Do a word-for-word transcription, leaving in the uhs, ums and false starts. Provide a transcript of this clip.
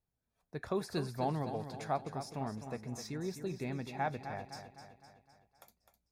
The coast is vulnerable to tropical storms that can seriously damage habitats.